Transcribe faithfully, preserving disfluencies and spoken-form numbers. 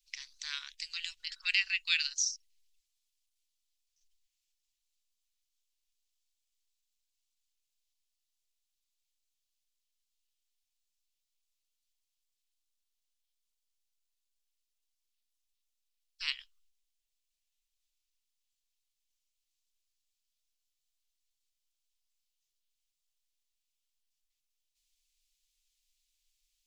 Encantaba. Tengo los mejores recuerdos. Claro.